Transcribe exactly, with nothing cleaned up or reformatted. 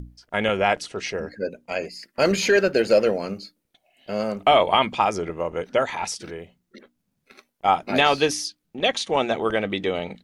I know that's for sure. Good ice. I'm sure that there's other ones. Um, oh, I'm positive of it. There has to be. Uh, now, this next one that we're going to be doing,